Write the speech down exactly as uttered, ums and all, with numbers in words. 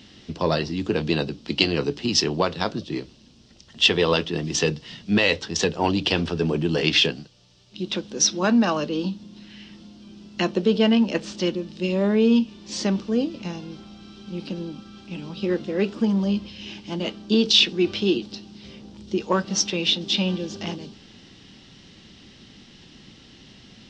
Paul, I said, you could have been at the beginning of the piece. What happens to you? Chevalier looked at him. He said, Maître. He said, only came for the modulation. You took this one melody. At the beginning, it's stated very simply, and you can, you know, hear it very cleanly. And at each repeat, the orchestration changes, and it